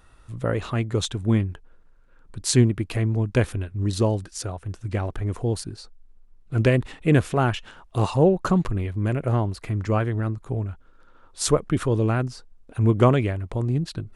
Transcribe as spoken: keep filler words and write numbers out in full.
a very high gust of wind, but soon it became more definite and resolved itself into the galloping of horses. And then, in a flash, a whole company of men-at-arms came driving round the corner, swept before the lads, and were gone again upon the instant.